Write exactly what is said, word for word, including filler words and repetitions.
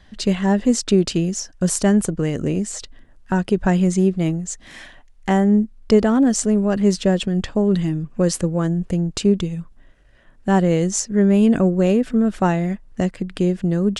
to have his duties, ostensibly at least, occupy his evenings, and did honestly what his judgment told him was the one thing to do. That is, remain away from a fire that could give no